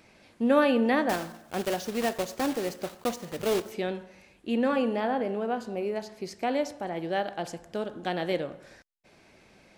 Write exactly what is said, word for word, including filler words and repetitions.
No hay nada ante la subida constante de estos costes de producción y no hay nada de nuevas medidas fiscales para ayudar al sector ganadero.